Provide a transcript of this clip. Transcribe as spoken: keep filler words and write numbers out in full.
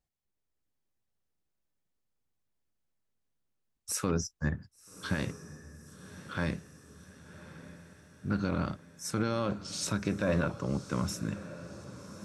そうですね。はい。はい。だから、それは避けたいなと思ってますね。